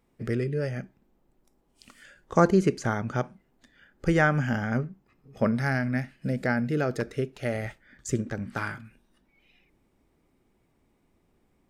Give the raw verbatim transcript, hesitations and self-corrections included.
ไปเรื่อยๆครับข้อที่สิบสามครับพยายามหาหนทางนะในการที่เราจะเทคแคร์สิ่งต่าง